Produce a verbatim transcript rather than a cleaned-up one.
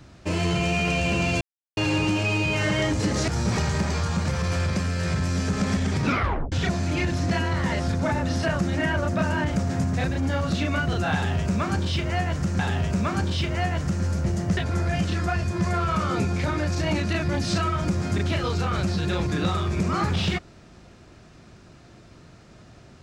Heaven knows your mother lied. March it, march it. Separate your right from wrong. Come and sing a different song. The kettle's on, so don't be long. March it.